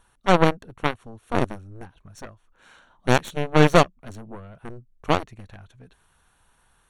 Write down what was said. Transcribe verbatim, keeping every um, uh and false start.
I went a trifle further than that myself. I actually rose up, as it were, and tried to get out of it.